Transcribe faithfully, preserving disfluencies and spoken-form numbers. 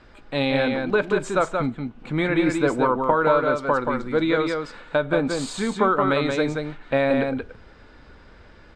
and, and lifted stuff from com communities that we're a part of as part of these videos have been super amazing, and